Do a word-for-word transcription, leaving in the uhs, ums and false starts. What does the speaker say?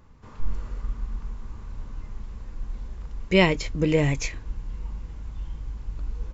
пять блядь